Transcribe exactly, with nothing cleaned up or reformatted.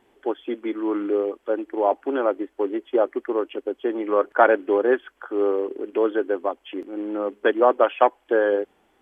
posibilul pentru a pune la dispoziția tuturor cetățenilor care doresc doze de vaccin. În perioada șapte